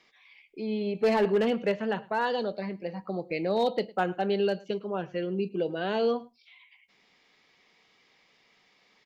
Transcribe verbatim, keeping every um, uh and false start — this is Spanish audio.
Y pues algunas empresas las pagan, otras empresas como que no, te dan también la opción como de hacer un diplomado.